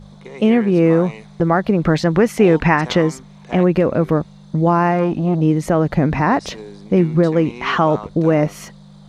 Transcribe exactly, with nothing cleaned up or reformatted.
interview the marketing person with C O patches, and we go over why you need a silicone patch. They really help with